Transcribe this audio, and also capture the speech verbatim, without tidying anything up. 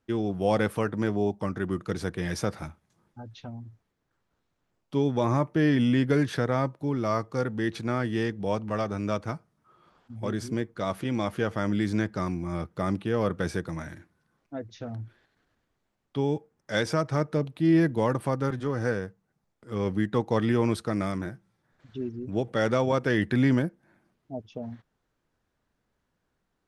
कि वो war effort में वो कंट्रीब्यूट कर सकें, ऐसा था। अच्छा। तो वहाँ पे इलीगल शराब को लाकर बेचना ये एक बहुत बड़ा धंधा था, जी और जी। इसमें काफ़ी माफिया फैमिलीज ने काम अ, काम किया और पैसे कमाए। अच्छा। तो ऐसा था तब कि ये गॉडफादर जो है, अ, वीटो कॉर्लियोन उसका नाम है, जी जी। वो पैदा हुआ था इटली में। अच्छा।